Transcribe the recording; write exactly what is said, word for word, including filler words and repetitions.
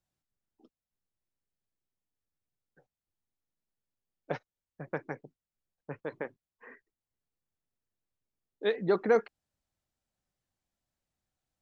Eh, yo creo